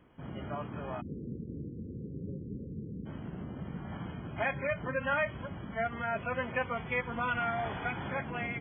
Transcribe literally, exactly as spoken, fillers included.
It's also uh, that's it for tonight from uh, Southern Tip of Cape Romano, Country Truck Lane.